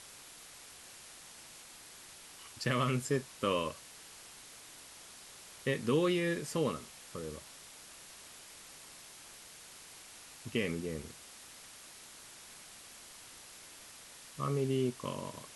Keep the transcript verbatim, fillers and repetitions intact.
茶碗セット。え、どういう層なのそれは。ゲーム、ゲーム。ファミリーか。